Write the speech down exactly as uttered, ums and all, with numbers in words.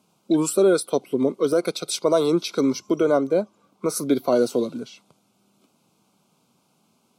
uluslararası toplumun özellikle çatışmadan yeni çıkılmış bu dönemde nasıl bir faydası olabilir?